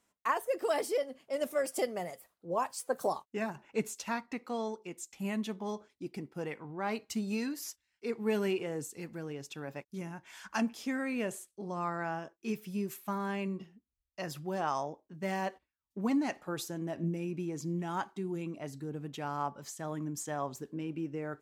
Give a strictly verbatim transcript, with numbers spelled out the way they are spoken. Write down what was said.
Ask a question in the first ten minutes. Watch the clock. Yeah, it's tactical. It's tangible. You can put it right to use. It really is. It really is terrific. Yeah. I'm curious, Laura, if you find as well that when that person that maybe is not doing as good of a job of selling themselves, that maybe they're